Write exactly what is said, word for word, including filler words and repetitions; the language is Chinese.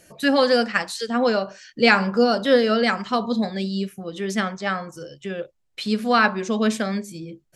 最后这个卡就是它会有两个，就是有两套不同的衣服，就是像这样子，就是皮肤啊，比如说会升级。